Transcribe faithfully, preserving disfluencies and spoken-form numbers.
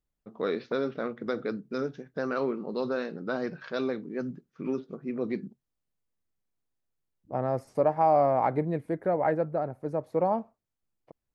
كويس، لازم تعمل كده بجد، لازم تهتم قوي بالموضوع ده لان ده هيدخلك بجد فلوس رهيبة جدا. انا الصراحه عاجبني الفكره وعايز ابدا انفذها بسرعه.